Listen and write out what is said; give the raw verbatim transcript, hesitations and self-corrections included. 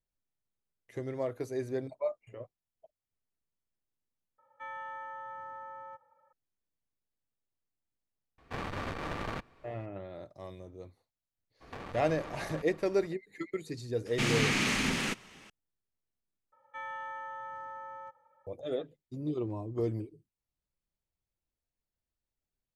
Kömür markası ezberinde var mı şu an? Ha, anladım. Yani et alır gibi kömür seçeceğiz elle. Evet. Dinliyorum abi, bölmeyeyim.